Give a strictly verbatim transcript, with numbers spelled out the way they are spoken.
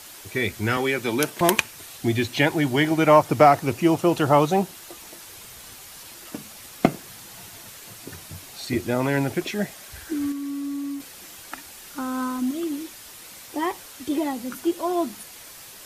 Okay, now we have the lift pump. We just gently wiggled it off the back of the fuel filter housing. See it down there in the picture? Mm, uh, maybe. That, yeah, that's the old